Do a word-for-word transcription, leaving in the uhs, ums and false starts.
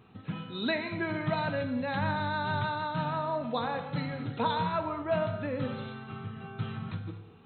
Linger on it now. Why fear the power of this?